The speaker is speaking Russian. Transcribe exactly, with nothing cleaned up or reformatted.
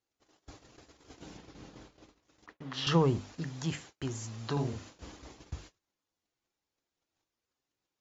джой иди в пизду